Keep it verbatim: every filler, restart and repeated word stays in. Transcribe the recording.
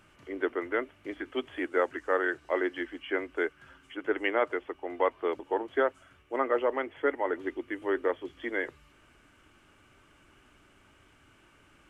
independent, instituții de aplicare a legii eficiente și determinate să combată corupția, un angajament ferm al executivului de a susține